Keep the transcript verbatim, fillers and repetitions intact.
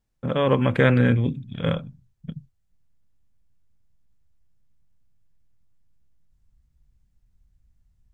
أقرب مكان ال-